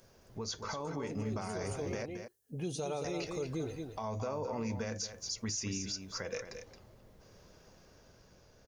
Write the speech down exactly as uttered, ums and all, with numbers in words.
was co-written by Bet. Although only Bet receives credit.